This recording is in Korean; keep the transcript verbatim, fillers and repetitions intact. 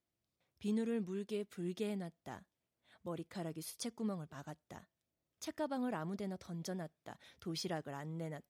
비누를 물게 불게 해놨다. 머리카락이 수채구멍을 막았다. 책가방을 아무데나 던져놨다. 도시락을 안 내놨다.